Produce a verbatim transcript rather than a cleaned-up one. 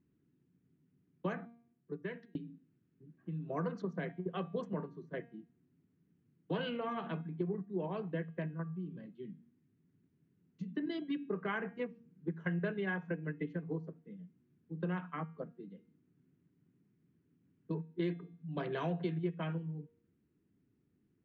But presently, in modern society or postmodern society, one law applicable to all that cannot be imagined. जितने भी प्रकार के विखंडन या फ्रेगमेंटेशन हो सकते हैं, उतना आप करते जाइए. तो एक महिलाओं के लिए कानून हो,